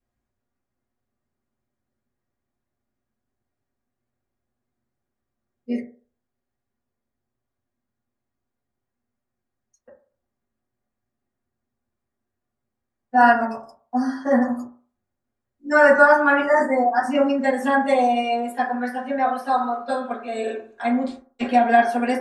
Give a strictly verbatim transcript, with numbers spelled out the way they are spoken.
Es- Claro. No, de todas maneras, eh, ha sido muy interesante esta conversación, me ha gustado un montón porque hay mucho que hablar sobre esto.